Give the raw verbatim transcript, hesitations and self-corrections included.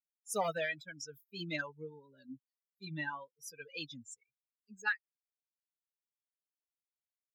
saw there in terms of female rule and female sort of agency. Exactly.